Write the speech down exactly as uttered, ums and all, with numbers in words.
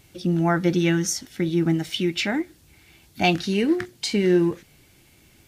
making more videos for you in the future. Thank you to